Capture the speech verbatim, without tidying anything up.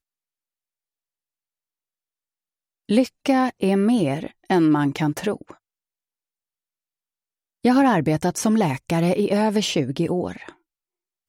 Lycka är mer än man kan tro. Jag har arbetat som läkare i över tjugo år.